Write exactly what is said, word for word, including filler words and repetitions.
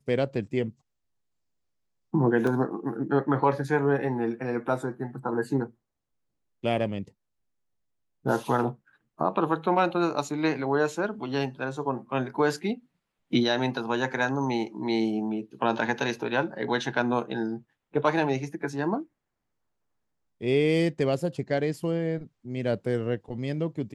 espérate el tiempo. Ok, entonces me- me- mejor se sirve en el, en el plazo de tiempo establecido. Claramente. De acuerdo. Ah, perfecto, Omar. Entonces así le, le voy a hacer. Voy a intentar eso con, con el Quesky. Y ya mientras vaya creando mi, mi, mi, con la tarjeta de historial, ahí voy checando en... ¿Qué página me dijiste que se llama? Eh, te vas a checar eso en- mira, te recomiendo que